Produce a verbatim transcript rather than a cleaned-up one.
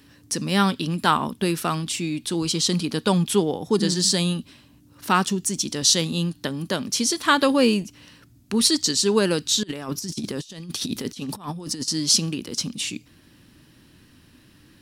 怎么样引导对方去做一些身体的动作，或者是声音、嗯、发出自己的声音等等，其实他都会不是只是为了治疗自己的身体的情况或者是心理的情绪。